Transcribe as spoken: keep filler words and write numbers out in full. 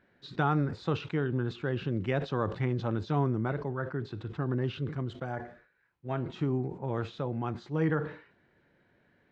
done, the Social Security Administration gets or obtains on its own the medical records. The determination comes back one, two, or so months later.